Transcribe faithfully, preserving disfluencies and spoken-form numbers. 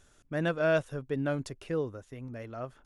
Men of Earth have been known to kill the thing they love.